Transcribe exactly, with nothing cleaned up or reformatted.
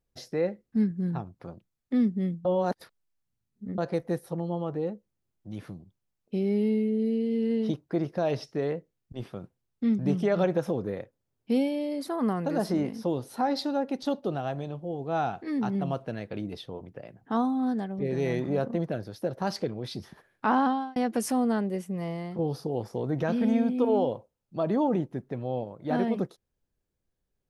してうんうんさんぷん。うんうんその後うん開けてそのままでにふん。へえ。ひっくり返してにふん。うんう出来んうん。上がりだそうで。へえ、そうなんただし、ですね。そう、最初だけちょっと長めの方がうんうん。温まってないからいいでしょう、みたいな。ああ、なるほで、ど、なるで、やってほど。みたんですよ。そしたら確かに美味しいです。ああ、やっぱそうなんですね。そうそうそう。で、へ逆に言うえ。と、まあ、料理って言っても、やるはい。ことき